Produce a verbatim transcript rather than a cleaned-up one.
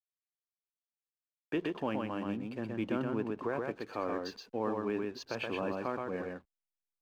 Bitcoin mining can be done with graphics cards or with specialized hardware.